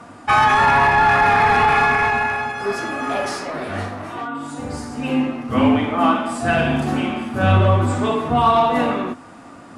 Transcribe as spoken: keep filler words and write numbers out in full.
Going on seventeen fellows will fall in